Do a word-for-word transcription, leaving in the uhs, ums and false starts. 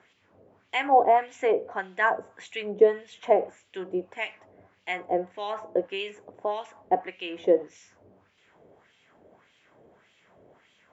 M O M said conducts stringent checks to detect and enforce against false applications.